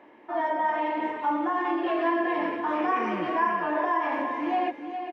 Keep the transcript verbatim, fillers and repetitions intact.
जाता है, अल्लाह ने